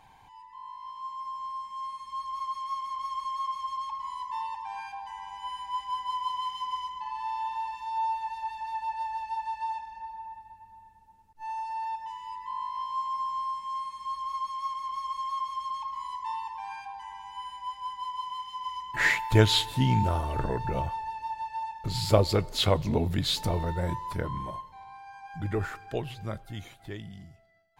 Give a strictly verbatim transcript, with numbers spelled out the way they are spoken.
Štěstí národa, zazrcadlo vystavené těm, kdož poznati chtějí.